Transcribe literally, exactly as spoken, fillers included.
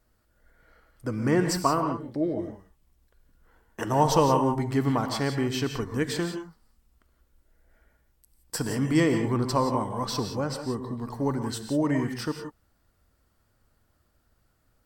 the men's Final Four, and also I will be giving my championship prediction to the N B A. We're going to talk about Russell Westbrook, who recorded his fortieth triple